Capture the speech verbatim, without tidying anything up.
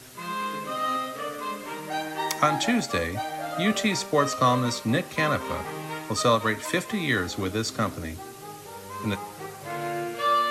On Tuesday, U T sports columnist Nick Canepa will celebrate fifty years with this company. In the